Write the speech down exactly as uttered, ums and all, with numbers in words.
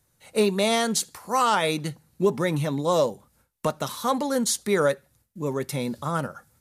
A man's pride will bring him low, but the humble in spirit will retain honor.